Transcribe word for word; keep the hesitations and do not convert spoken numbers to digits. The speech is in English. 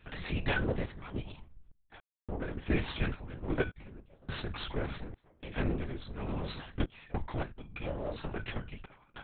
see that with money. This gentleman with a beard, expressive, and his nose, were quite the girls of the turkey dog.